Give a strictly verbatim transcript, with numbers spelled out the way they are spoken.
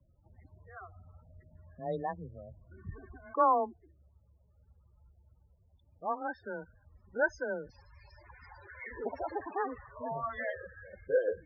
Hai lagi hoor. Kom. Oh, rustig. Rustig.